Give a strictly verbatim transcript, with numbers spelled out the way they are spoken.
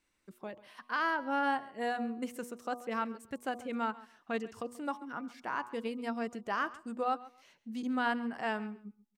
Gefreut. Aber, ähm, nichtsdestotrotz, wir haben das Pizzathema heute trotzdem noch mal am Start. Wir reden ja heute da drüber, wie man, ähm